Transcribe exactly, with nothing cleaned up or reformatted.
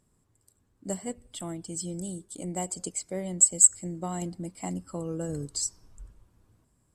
The hip joint is unique in that it experiences combined mechanical loads.